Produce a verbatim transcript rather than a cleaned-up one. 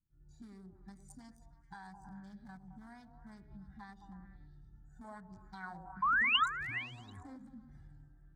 to assist us, and they have great, great compassion for the elf.